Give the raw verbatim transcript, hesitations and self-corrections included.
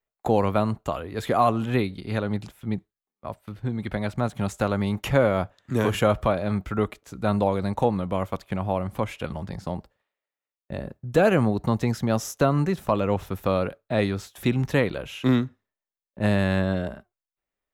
går och väntar. Jag skulle aldrig i hela mitt, för, mitt, ja, för hur mycket pengar som helst kunna ställa mig i en kö Nej. och köpa en produkt den dagen den kommer bara för att kunna ha den först eller någonting sånt. Eh, däremot, någonting som jag ständigt faller offer för är just filmtrailers. Mm. Eh,